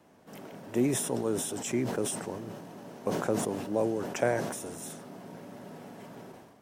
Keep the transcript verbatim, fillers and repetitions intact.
Diesel is the cheapest one because of lower taxes.